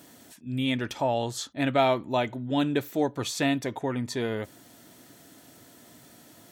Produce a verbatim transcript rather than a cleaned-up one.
Neanderthals, and about like one to four percent according to